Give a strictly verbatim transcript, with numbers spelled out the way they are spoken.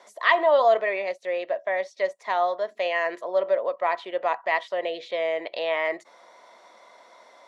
I know a little bit of your history, but first, just tell the fans a little bit of what brought you to Ba- Bachelor Nation and